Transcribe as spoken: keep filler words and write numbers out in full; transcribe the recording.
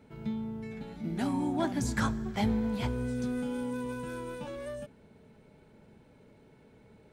No one has caught them yet.